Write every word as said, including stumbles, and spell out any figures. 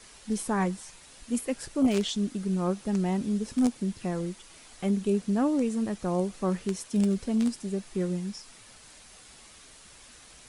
Besides, this explanation ignored the man in the smoking carriage and gave no reason at all for his simultaneous disappearance.